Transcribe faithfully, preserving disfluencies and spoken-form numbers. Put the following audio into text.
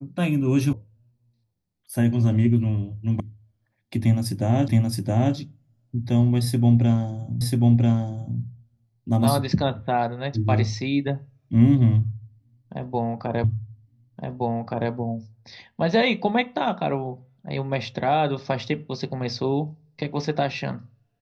Tá indo. Hoje eu saí com os amigos num, num bar que tem na cidade, tem na cidade. Então vai ser bom pra, vai ser bom pra dar uma Dá uma descansada, né? subida. Parecida. Uhum. É bom, cara. É, é bom, cara. É bom. Mas aí, como é que tá, cara? o- Aí o mestrado, faz tempo que você começou. O que é que você tá achando?